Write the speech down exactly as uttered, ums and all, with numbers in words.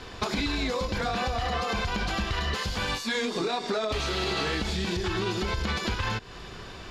Rioja, sur la plage des îles.